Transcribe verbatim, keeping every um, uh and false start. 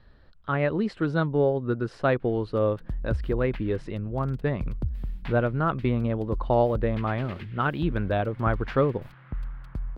I at least resemble the disciples of Aesculapius in one thing, that of not being able to call a day my own, not even that of my betrothal.